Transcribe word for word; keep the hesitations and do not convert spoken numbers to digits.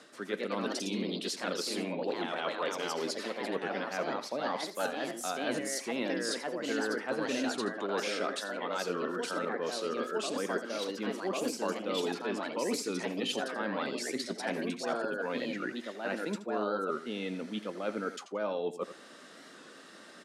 forget that on the team and you just kind of assume what we have right now is, is what they're going to have in the playoffs. But uh, as it stands, there hasn't been any sort of door shut on either the return of Bosa or Slater. The unfortunate part, though, is, is Bosa's initial timeline was six to ten weeks after the groin injury. And I think we're in week eleven or twelve of